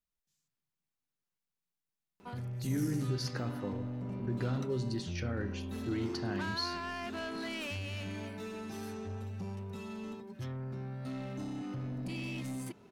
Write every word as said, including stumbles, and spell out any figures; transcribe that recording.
During the scuffle, the gun was discharged three times.